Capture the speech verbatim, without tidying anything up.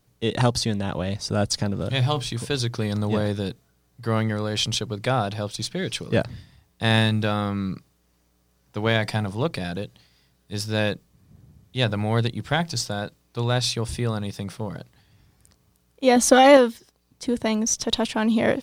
it helps you in that way. So that's kind of a... It helps you cool. physically in the yeah. way that growing your relationship with God helps you spiritually. Yeah. And um, the way I kind of look at it is that, yeah, the more that you practice that, the less you'll feel anything for it. Yeah, so I have two things to touch on here.